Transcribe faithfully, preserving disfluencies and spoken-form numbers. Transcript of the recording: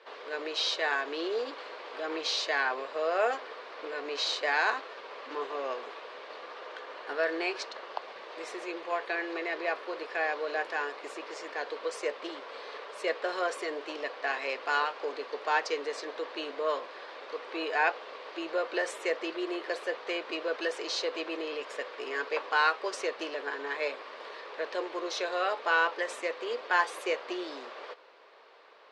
गमिष्यामि, गमिष्यावः, गमिष्यामः। अगर next, this is important, मैंने अभी आपको दिखाया, बोला था किसी किसी धातु को स्यति, स्यतः, स्यन्ति लगता है। पा को देखो, पा चेंजेस इनटू पी ब, तो पी आप पी ब प्लस स्यति भी नहीं कर सकते, पी ब प्लस इष्यति भी नहीं लिख सकते। यहाँ पे पा को स्यति लगाना है। प्रथम पुरुषः पा प्लस स्यति, पास्यति।